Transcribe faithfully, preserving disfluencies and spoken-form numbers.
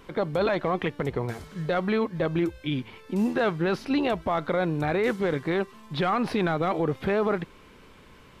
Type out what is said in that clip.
Bell ஐக்கானை click பண்ணிக்கோங்க. W W இ இந்த ரெஸ்லிங்கை பார்க்குற நிறைய பேருக்கு ஜான் சீனா தான் ஒரு ஃபேவரட்